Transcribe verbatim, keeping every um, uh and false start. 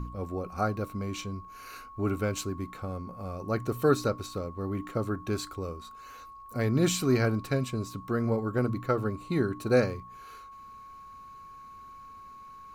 of what high definition would eventually become, uh, like the first episode where we covered Disclose. I initially had intentions to bring what we're going to be covering here today